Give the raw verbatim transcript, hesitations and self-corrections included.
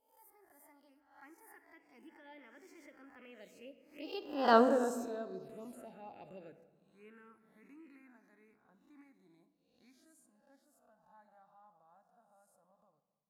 पञ्चसप्तत्यधिकनवदशशतं तमे वर्षे क्रिकेट् विध्वंसः अभवत् येन हेडिङ्ग्ले नगरे अन्तिमे दिने एषस् निकषस्पर्धायाः बाधः समभवत्।